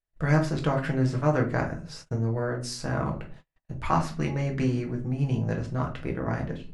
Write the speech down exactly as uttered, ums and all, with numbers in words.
Perhaps this doctrine is of other guise than the words sound, and possibly may be with meaning that is not to be derided.